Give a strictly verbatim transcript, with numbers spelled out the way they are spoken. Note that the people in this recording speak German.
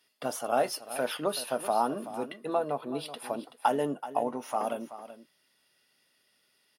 Das Reißverschlussverfahren wird immer noch nicht von allen Autofahrern